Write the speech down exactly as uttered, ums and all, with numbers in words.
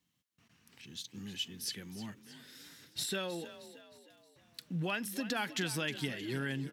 She just, she needs to get more. So once the doctor's like, yeah, you're in